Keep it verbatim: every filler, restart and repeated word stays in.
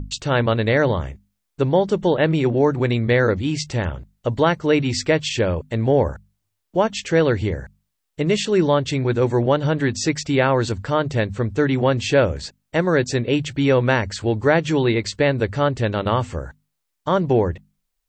time on an airline, the multiple Emmy Award-winning Mayor of Easttown, a Black Lady sketch show, and more. Watch trailer here. Initially launching with over one hundred sixty hours of content from thirty-one shows, Emirates and H B O Max will gradually expand the content on offer. On board.